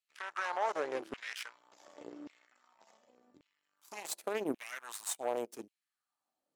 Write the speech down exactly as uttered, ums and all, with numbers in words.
program ordering information. Please turn your Bibles this morning to